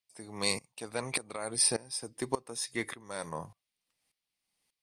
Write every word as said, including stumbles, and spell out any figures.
στιγμή και δεν κεντράρισε σε τίποτα συγκεκριμένο.